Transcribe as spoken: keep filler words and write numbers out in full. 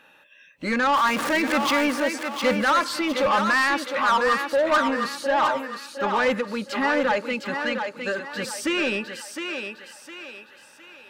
You know, I think that Jesus did not seem to amass power for himself the way that we tend, I think, to think, to see